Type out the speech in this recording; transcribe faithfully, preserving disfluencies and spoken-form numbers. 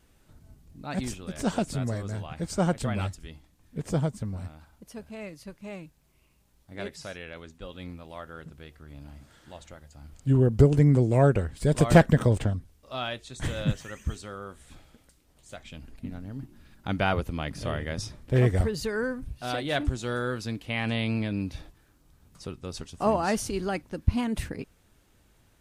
Not that's, usually. It's the Hudson way, man. It's the Hudson way. I try not to be. It's the Hudson way. Uh, it's okay. It's okay. I got it's excited. I was building the larder at the bakery, and I lost track of time. You were building the larder. See, that's larder. a technical term. Uh, it's just a sort of preserve section. Can you not hear me? I'm bad with the mic. Sorry, guys. There you a go. Preserve uh, Yeah, preserves and canning and sort of those sorts of things. Oh, I see. Like the pantry.